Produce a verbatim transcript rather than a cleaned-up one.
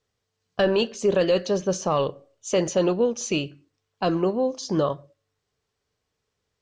Amics i rellotges de sol, sense núvols sí; amb núvols, no.